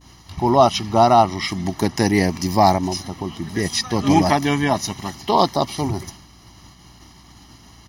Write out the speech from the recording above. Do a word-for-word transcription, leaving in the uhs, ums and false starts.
Cu luat și garajul și bucătărie de vară, am avut acolo pe beci, tot. Munca de o viață, practic. Tot, absolut.